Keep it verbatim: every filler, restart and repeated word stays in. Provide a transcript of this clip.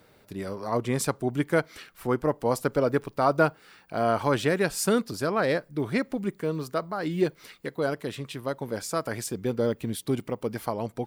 A audiência pública foi proposta pela deputada uh, Rogéria Santos, ela é do Republicanos da Bahia, e é com ela que a gente vai conversar, está recebendo ela aqui no estúdio para poder falar um pouco